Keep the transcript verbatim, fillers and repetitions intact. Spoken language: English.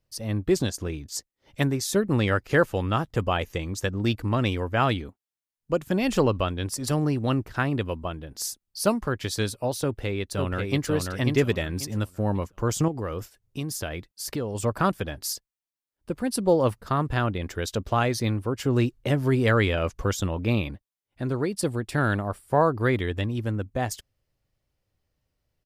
and business leads, and they certainly are careful not to buy things that leak money or value. But financial abundance is only one kind of abundance. Some purchases also pay its owner pay interest its owner and dividends in the form of personal growth, insight, skills, or confidence. The principle of compound interest applies in virtually every area of personal gain, and the rates of return are far greater than even the best